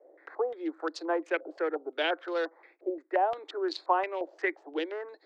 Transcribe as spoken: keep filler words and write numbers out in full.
preview for tonight's episode of The Bachelor. He's down to his final six women.